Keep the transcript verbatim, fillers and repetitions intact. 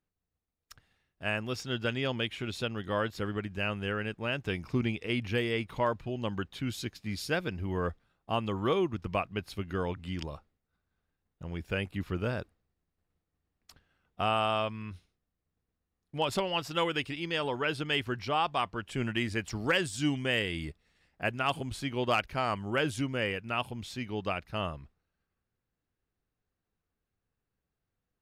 And listener Daniel, make sure to send regards to everybody down there in Atlanta, including A J A Carpool number two sixty-seven, who are on the road with the bat mitzvah girl, Gila. And we thank you for that. Um, someone wants to know where they can email a resume for job opportunities. It's resume at Nachum Segal dot com. Resume at Nachum Segal dot com.